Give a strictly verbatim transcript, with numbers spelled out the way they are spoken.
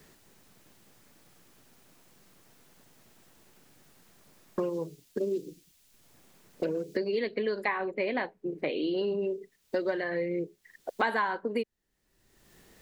Ừ, tôi nghĩ, ừ, tôi nghĩ là cái lương cao như thế là phải, tôi gọi là bao giờ công ty